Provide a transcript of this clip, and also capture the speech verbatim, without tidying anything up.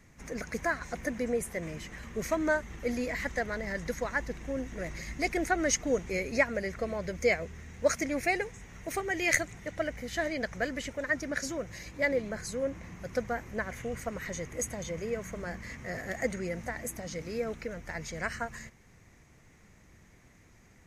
القطاع الطبي ما يستناش، وفما اللي حتى معناها الدفعات تكون، لكن فما شكون يعمل الكوموند نتاعو وقت اللي يوفالو، وفما اللي ياخذ يقول لك شهرين قبل باش يكون عندي مخزون. يعني المخزون الطب نعرفوه فما حاجات استعجاليه وفما ادويه نتاع استعجاليه وكما نتاع الجراحه.